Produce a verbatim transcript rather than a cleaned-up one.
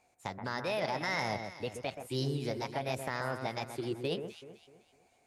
Ça demandait vraiment euh, l'expertise, de la connaissance, de la maturité.